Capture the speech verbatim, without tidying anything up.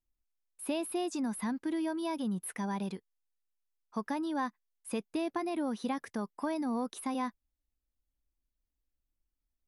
生成時のサンプル読み上げに使われる。他には、設定パネルを開くと声の大きさや